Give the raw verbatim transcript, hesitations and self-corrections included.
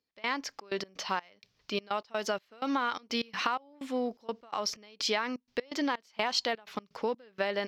Bernd Gulden teil. Die Nordhäuser Firma und die H U W O-Gruppe aus Neijiang bilden als Hersteller von Kurbelwellen